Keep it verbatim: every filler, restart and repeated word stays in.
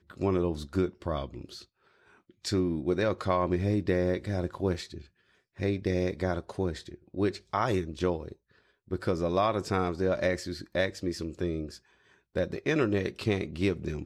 one of those good problems to where they'll call me, hey, Dad, got a question. Hey, Dad, got a question, which I enjoy because a lot of times they'll ask, ask me some things that the internet can't give them.